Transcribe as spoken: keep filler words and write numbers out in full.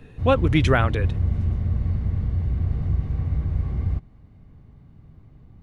What would be drowned?